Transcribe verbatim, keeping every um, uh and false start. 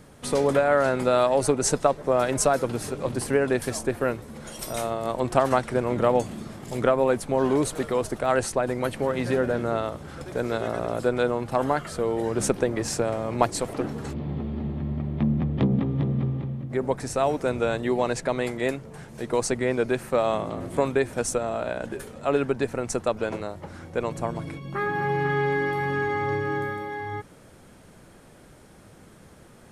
So over there, and uh, also the setup uh, inside of this of this rear diff is different uh, on tarmac than on gravel. On gravel it's more loose because the car is sliding much more easier than uh, than, uh, than than on tarmac. So the setting is uh, much softer. Gearbox is out and the new one is coming in because again the diff, uh, front diff has uh, a little bit different setup than uh, than on tarmac.